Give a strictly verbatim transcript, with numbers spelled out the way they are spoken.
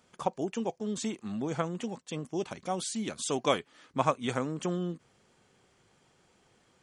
確保中國公司唔會向中國政府提交私人數據。默克爾向中